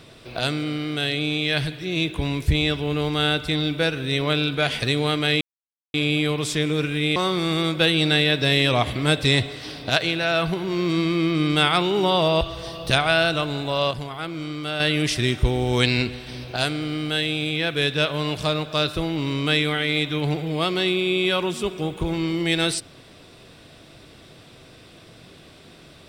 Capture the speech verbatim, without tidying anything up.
أَمَّنْ يَهْدِيكُمْ فِي ظُلُمَاتِ الْبَرِّ وَالْبَحْرِ وَمَنْ يُرْسِلُ الرِّيحَ بَيْنَ يَدَيْ رَحْمَتِهِ أَإِلَٰهٌ مَّعَ اللَّهِ تعالى الله عما يشركون أمن يبدأ الخلق ثم يعيده ومن يرزقكم من السماء